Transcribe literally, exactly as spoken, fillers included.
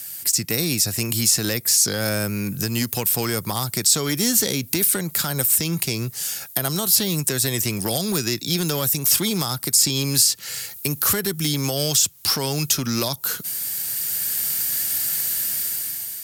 sixty days, I think he selects um, the new portfolio of markets. So it is a different kind of thinking. And I'm not saying there's anything wrong with it, even though I think three market seems incredibly more prone to luck.